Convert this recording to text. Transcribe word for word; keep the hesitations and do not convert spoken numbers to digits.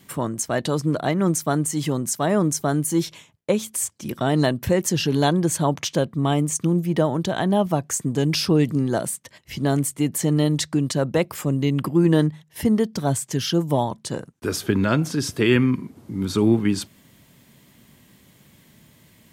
Von zweitausendeinundzwanzig und zweitausendzweiundzwanzig ächzt die rheinland-pfälzische Landeshauptstadt Mainz nun wieder unter einer wachsenden Schuldenlast. Finanzdezernent Günter Beck von den Grünen findet drastische Worte. Das Finanzsystem, so wie es